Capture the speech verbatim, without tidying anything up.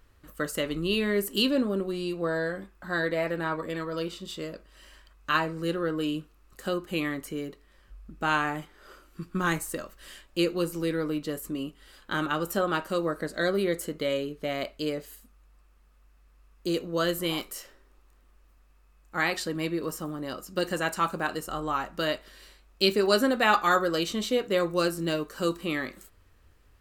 for seven years. Even when we were, her dad and I were in a relationship, I literally co-parented by myself. It was literally just me. Um, I was telling my coworkers earlier today that if it wasn't, or actually maybe it was someone else, because I talk about this a lot, but if it wasn't about our relationship, there was no co-parent.